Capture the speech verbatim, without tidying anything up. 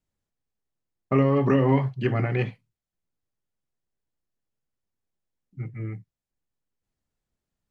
Halo bro, gimana nih? Mm-mm.